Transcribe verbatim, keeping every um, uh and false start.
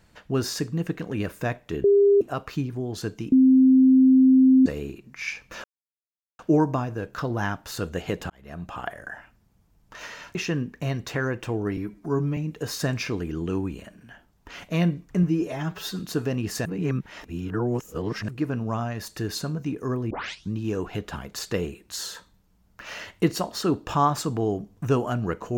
was significantly affected by upheavals at the Age, or by the collapse of the Hittite Empire. Nation and territory remained essentially Luwian, and in the absence of any Semitic, have given rise to some of the early Neo-Hittite states. It's also possible, though unrecorded,